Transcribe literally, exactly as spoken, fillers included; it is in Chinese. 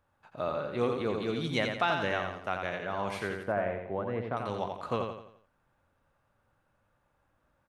呃，有有有一年半的样子大概，然后是在国内上的网课。